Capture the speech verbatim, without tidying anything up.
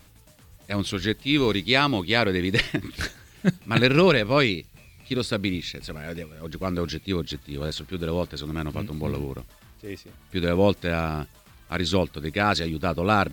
è un soggettivo richiamo chiaro ed evidente, ma l'errore poi chi lo stabilisce? Insomma, oggi quando è oggettivo oggettivo, adesso più delle volte secondo me hanno fatto un buon lavoro, sì, sì. più delle volte ha, ha risolto dei casi, ha aiutato l'arbitro.